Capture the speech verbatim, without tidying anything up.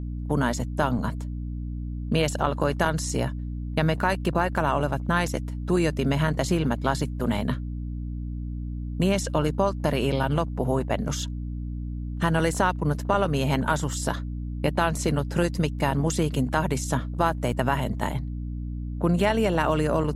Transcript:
punaiset tangat. Mies alkoi tanssia, ja me kaikki paikalla olevat naiset tuijotimme häntä silmät lasittuneina. Mies oli poltteri-illan loppuhuipennus. Hän oli saapunut palomiehen asussa ja tanssinut rytmikkään musiikin tahdissa vaatteita vähentäen. Kun jäljellä oli ollut